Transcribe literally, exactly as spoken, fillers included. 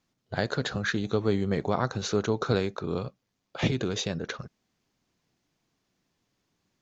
莱克城是一个位于美国阿肯色州克雷格黑德县的城市。